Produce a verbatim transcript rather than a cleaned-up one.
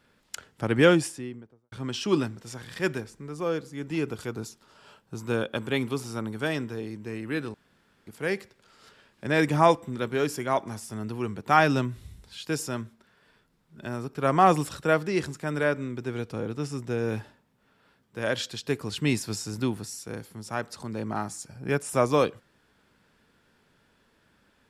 Für Rabbi Yossi, mit der Meschule, mit der Sache Chiddes, und der Zohar ist Yediyah der Chiddes. Er bringt, was ist eine Gewehen, die Riddle gefragt. Und er hat gehalten, Rabbi Yossi gehalten, hast du an der Wurren beteilen, stissen. Er sagt, er Masel, ich treffe dich, und es kann reden, bei der Teure. Das ist der der erste Stickel Schmies, was ist du, was äh, fünf Sekunden im Maße. Jetzt ist das so.